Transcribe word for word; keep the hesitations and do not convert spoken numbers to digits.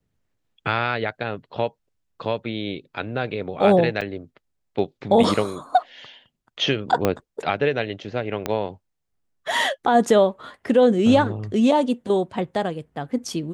아, 약간 겁, 겁이 안 나게 뭐 어, 아드레날린 뭐 어, 분비 이런 주, 뭐 아드레날린 주사 이런 거. 맞아. 그런 의학, 아, 의학이 또 발달하겠다. 그치?